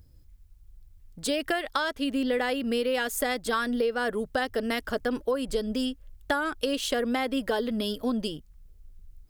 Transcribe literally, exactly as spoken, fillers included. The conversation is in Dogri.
जेकर हाथी दी लड़ाई मेरे आस्सै जानलेवा रूपै कन्नै खत्म होई जंदी तां एह् शर्मै दी गल्ल नेईं होंदी।